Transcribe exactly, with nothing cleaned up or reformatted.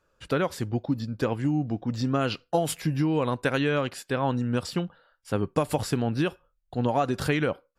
tout à l'heure, c'est beaucoup d'interviews, beaucoup d'images en studio, à l'intérieur, et cetera, en immersion. Ça veut pas forcément dire qu'on aura des trailers.